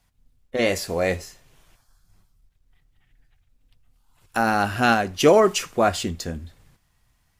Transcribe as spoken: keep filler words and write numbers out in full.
Eso es. Ajá, George Washington.